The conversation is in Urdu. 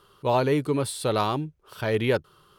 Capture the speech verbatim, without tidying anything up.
وعلیکم السلام، خیریت؟